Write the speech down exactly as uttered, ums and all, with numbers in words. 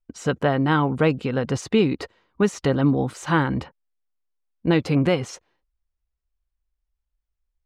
of their now regular dispute was still in Wolf's hand. Noting this,